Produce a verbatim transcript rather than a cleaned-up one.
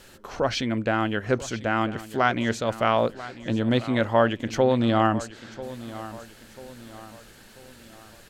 crushing them down, your hips are down, you're flattening yourself out, and you're making it hard, you're controlling the arms.